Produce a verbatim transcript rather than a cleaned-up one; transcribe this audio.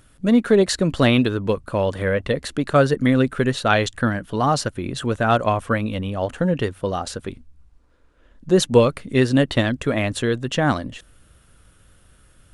Many critics complained of the book called Heretics because it merely criticized current philosophies without offering any alternative philosophy. This book is an attempt to answer the challenge.